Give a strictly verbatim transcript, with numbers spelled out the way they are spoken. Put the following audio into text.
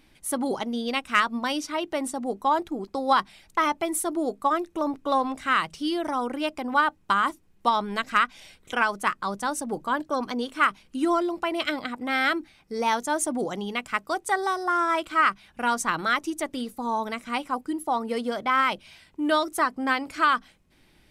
สบู่อันนี้นะคะไม่ใช่เป็นสบู่ก้อนถูตัวแต่เป็นสบู่ก้อนกลมๆค่ะที่เราเรียกกันว่าบาธบอมนะคะเราจะเอาเจ้าสบู่ก้อนกลมอันนี้ค่ะโยนลงไปในอ่างอาบน้ำแล้วเจ้าสบู่อันนี้นะคะก็จะละลายค่ะเราสามารถที่จะตีฟองนะคะให้เขาขึ้นฟองเยอะๆได้นอกจากนั้นค่ะ